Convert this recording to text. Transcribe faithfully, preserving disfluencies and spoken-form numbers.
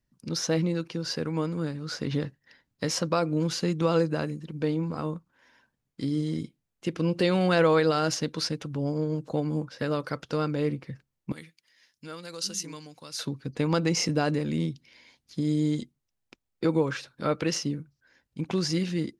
no cerne do que o ser humano é, ou seja, essa bagunça e dualidade entre bem e mal. E, tipo, não tem um herói lá cem por cento bom como, sei lá, o Capitão América. Mas não é um negócio assim, Uhum. mamão com açúcar. Tem uma densidade ali que eu gosto, eu aprecio. Inclusive,